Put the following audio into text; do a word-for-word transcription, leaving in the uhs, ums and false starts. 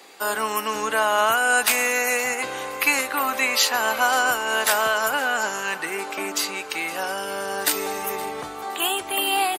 আর অনুরাগে কে গো দিশাহারা ডেকেছি কে আগে কে দিয়ে